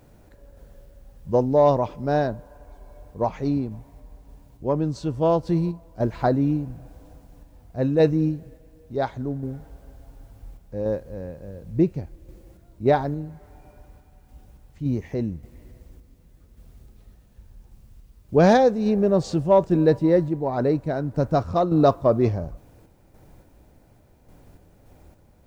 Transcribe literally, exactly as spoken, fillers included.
ده الله رحمن رحيم. ومن صفاته الحليم الذي يحلم بك، يعني فيه حلم. وهذه من الصفات التي يجب عليك أن تتخلق بها.